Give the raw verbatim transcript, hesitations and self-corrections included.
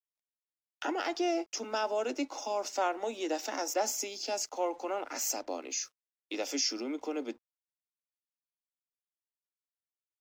اما اگه تو موارد کارفرما یه دفعه از دست یکی از کارکنان عصبانی شد، یه دفعه شروع میکنه به